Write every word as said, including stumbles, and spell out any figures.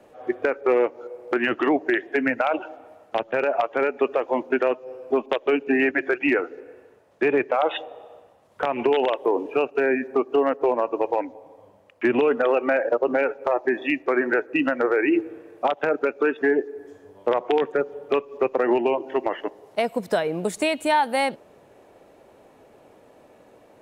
Isto të një grupi kriminal, atëherë atëherë do ta konstatojmë që jemi të lirë. Deri tash ka ndodhur ato, nëse institucionet tona do të thonë fillojnë edhe me edhe me strategji për investime në veri, atëherë besoj që raportet do të rregullohen shumë më shumë. E kuptoj. Mbështetja dhe